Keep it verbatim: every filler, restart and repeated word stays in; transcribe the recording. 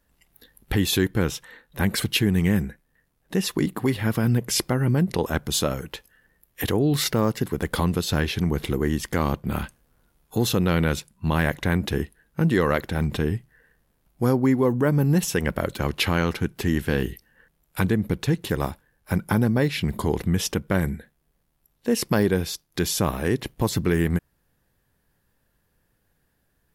Pea Supers, thanks for tuning in. This week we have an experimental episode. It all started with a conversation with Louise Gardner, also known as my act auntie and your act auntie, where we were reminiscing about our childhood T V, and in particular an animation called Mister Ben. This made us decide, possibly